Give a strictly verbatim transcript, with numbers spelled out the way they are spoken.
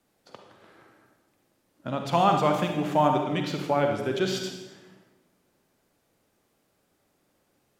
And at times I think we'll find that the mix of flavours, they're just